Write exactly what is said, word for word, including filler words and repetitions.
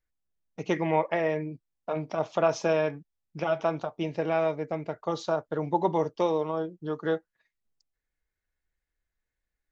Es que como en tantas frases da tantas pinceladas de tantas cosas, pero un poco por todo, ¿no? Yo creo.